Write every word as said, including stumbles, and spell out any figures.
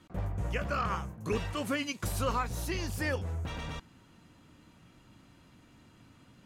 やだ、ゴッドフェニックス発進せよ。